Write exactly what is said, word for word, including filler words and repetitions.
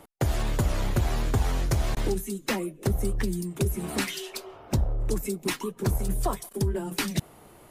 Pussy tight, pussy clean, pussy fresh. Pussy pretty, pussy fat, full of